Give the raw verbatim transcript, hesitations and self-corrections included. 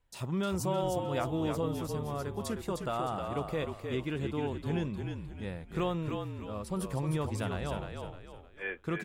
잡으면서, 잡으면서 뭐 야구, 야구 선수 생활에 꽃을 피웠다, 피웠다 이렇게, 이렇게 얘기를 해도, 얘기를 해도 되는, 되는 예, 그런, 그런 어, 선수 경력이잖아요. 네, 그렇기